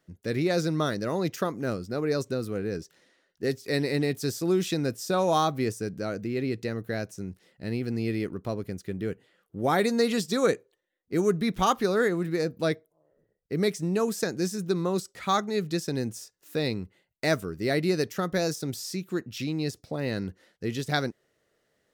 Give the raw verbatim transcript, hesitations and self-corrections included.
that he has in mind that only Trump knows. Nobody else knows what it is. It's and, and it's a solution that's so obvious that the, the idiot Democrats and, and even the idiot Republicans can do it. Why didn't they just do it? It would be popular. It would be like, it makes no sense. This is the most cognitive dissonance thing ever. The idea that Trump has some secret genius plan they just haven't